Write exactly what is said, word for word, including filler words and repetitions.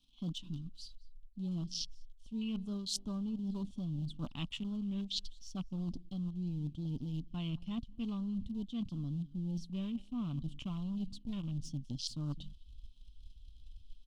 Hedgehogs. Yes, three of those thorny little things were actually nursed, suckled, and reared lately by a cat belonging to a gentleman who is very fond of trying experiments of this sort.